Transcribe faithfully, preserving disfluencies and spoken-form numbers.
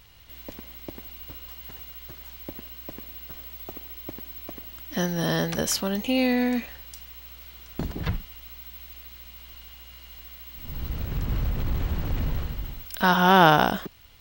And then this one in here. Aha.